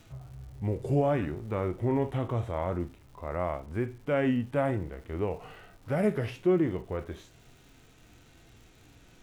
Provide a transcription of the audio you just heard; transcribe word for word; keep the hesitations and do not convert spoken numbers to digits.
もう怖いよ。だからこの高さあるから絶対痛いんだけど、誰か一人がこうやって